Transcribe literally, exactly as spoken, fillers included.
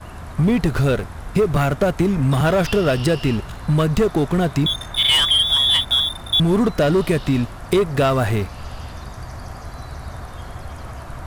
मिठघर हे भारतातील महाराष्ट्र राज्यातील मध्य कोकणातील मुरुड तालुक्यातील एक गाव आहे.